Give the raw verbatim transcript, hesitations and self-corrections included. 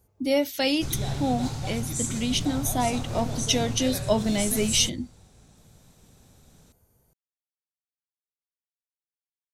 Their faith home is the traditional site of the church's organization.